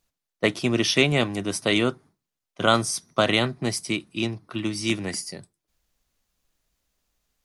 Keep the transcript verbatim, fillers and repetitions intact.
Таким решениям недостает транспарентности и инклюзивности.